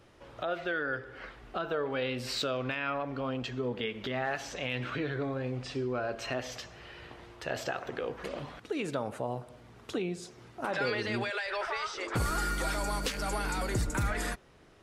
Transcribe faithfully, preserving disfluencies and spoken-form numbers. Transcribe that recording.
other other ways. So now I'm going to go get gas and we're going to uh, test test out the GoPro. Please don't fall. Please. I beg you.